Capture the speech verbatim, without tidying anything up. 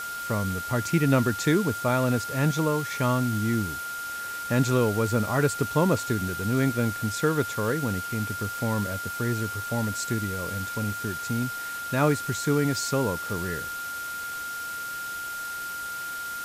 from the Partita number two with violinist Angelo Xiang Yu. Angelo was an artist diploma student at the New England Conservatory when he came to perform at the Fraser Performance Studio in twenty thirteen. Now he's pursuing a solo career.